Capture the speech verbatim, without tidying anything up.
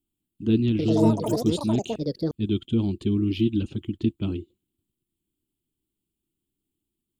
Daniel-Joseph de Cosnac est docteur en théologie de la faculté de Paris.